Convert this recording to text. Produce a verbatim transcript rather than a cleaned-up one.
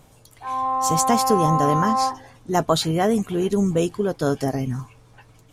Se está estudiando además la posibilidad de incluir un vehículo todoterreno.